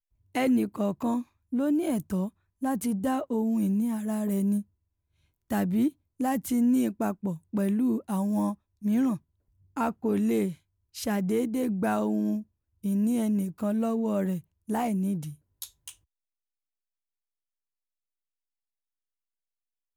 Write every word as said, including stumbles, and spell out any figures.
Ẹnì kọ̀ọ̀kan ló ní ẹ̀tọ́ láti dá ohun ìní ara rẹ̀ ní tàbí láti ní i papọ̀ pẹ̀lú àwọn mìíràn. A kò lè ṣàdédé gba ohun ìní ẹnìkan lọ́wọ́ rẹ̀ láì nídìí.